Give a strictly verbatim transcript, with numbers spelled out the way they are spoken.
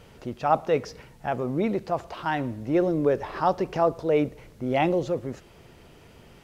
Teach Optics have a really tough time dealing with how to calculate the angles of reflection